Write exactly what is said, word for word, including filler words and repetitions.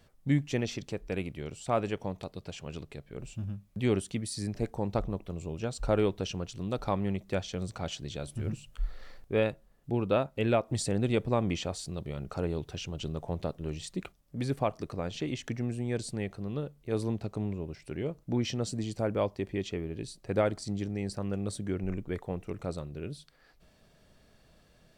Büyükçene şirketlere gidiyoruz. Sadece kontakla taşımacılık yapıyoruz. Hı hı. Diyoruz ki biz sizin tek kontak noktanız olacağız. Karayolu taşımacılığında kamyon ihtiyaçlarınızı karşılayacağız diyoruz. Hı hı. Ve burada elli altmış senedir yapılan bir iş aslında bu, yani karayolu taşımacılığında kontaklı lojistik. Bizi farklı kılan şey, iş gücümüzün yarısına yakınını yazılım takımımız oluşturuyor. Bu işi nasıl dijital bir altyapıya çeviririz? Tedarik zincirinde insanların nasıl görünürlük ve kontrol kazandırırız?